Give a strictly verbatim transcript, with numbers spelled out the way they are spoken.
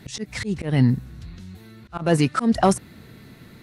Kriegerin. Aber sie kommt aus